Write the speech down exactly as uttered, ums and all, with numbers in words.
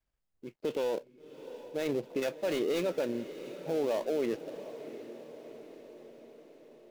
行くことないんですけど、やっぱり映画館に行く方が多いですか？